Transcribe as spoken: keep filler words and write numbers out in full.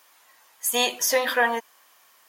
Sie synchronisierte